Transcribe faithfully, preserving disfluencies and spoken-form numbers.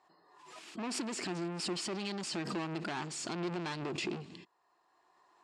Most of his cousins were sitting in a circle on the grass under the mango tree.